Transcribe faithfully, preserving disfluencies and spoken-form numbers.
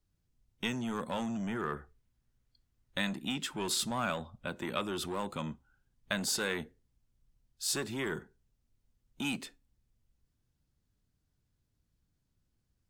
in your own mirror, and each will smile at the other's welcome and say, "Sit here, eat."